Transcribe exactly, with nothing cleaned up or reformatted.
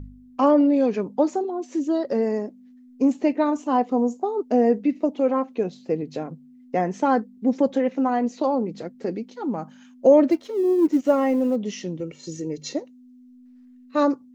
Anlıyorum. O zaman size, eee, Instagram sayfamızdan, eee, bir fotoğraf göstereceğim. Yani sad bu fotoğrafın aynısı olmayacak tabii ki ama oradaki mum dizaynını düşündüm sizin için. Hem